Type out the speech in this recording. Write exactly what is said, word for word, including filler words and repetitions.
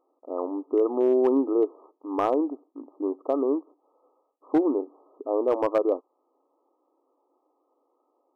É um termo em inglês. Mind, cientificamente. Fullness ainda é uma variação.